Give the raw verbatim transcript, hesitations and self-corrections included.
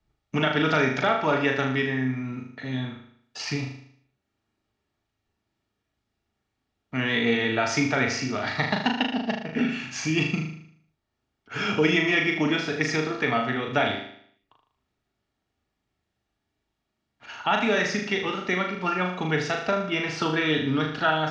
Una pelota de trapo había también en, en- sí, eh, la cinta adhesiva. Sí. Oye, mira qué curioso ese otro tema, pero dale. Ah, te iba a decir que otro tema que podríamos conversar también es sobre nuestras